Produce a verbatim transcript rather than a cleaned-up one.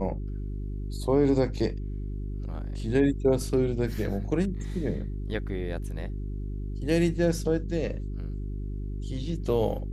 うん、添えるだけ。はい、左手は添えるだけ。もうこれに尽きるよ。よく言うやつね。左手は添えて、うん、肘と